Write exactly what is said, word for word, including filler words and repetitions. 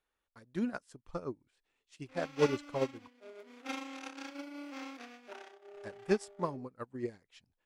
I do not suppose she had what is called the... At this moment of reaction,